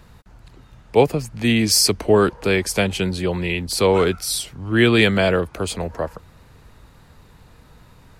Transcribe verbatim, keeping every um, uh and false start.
Both of these support the extensions you'll need, so it's really a matter of personal preference.